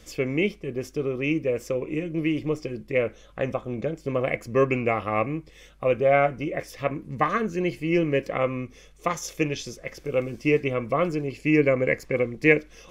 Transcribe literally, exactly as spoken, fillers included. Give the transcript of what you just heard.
ist für mich eine Distillerie, der so irgendwie, ich musste der einfach einen ganz normalen Ex-Bourbon da haben, aber der, die Ex haben wahnsinnig viel mit ähm, Fassfinishes experimentiert, die haben wahnsinnig viel damit experimentiert